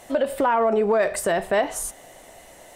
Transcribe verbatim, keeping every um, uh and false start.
A bit of flour on your work surface.